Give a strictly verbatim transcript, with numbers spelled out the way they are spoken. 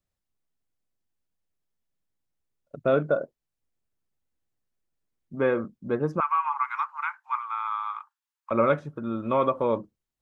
طب انت ب... بتسمع بقى مهرجانات وراب، ولا ولا مالكش في النوع ده خالص؟